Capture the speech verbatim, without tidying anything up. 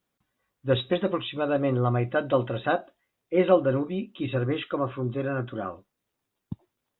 Després d'aproximadament la meitat del traçat, és el Danubi qui serveix com a frontera natural.